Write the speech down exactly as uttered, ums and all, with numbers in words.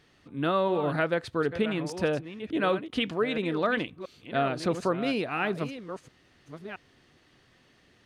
know or have expert opinions to, you know, keep reading and learning. Uh, so for me, I've